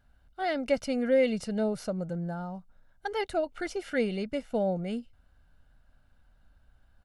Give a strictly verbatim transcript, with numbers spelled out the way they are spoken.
I am getting really to know some of them now, and they talk pretty freely before me.